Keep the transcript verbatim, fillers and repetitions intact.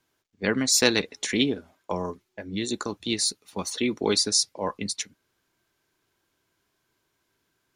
Vermicelli a trio, or a musical piece for three voices or instruments.